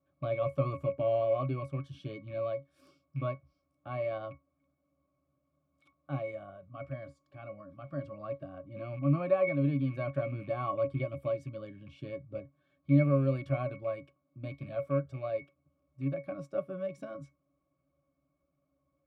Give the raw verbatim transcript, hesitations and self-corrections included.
Like, I'll throw the football, I'll do all sorts of shit, you know, like, but I, uh, I, uh, my parents kind of weren't, my parents weren't like that, you know. When my dad got into video games after I moved out, like, he got into flight simulators and shit, but he never really tried to, like, make an effort to, like, do that kind of stuff, if it makes sense.